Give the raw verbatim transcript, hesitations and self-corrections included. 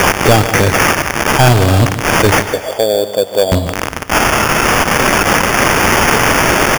darkest hour before the dawn.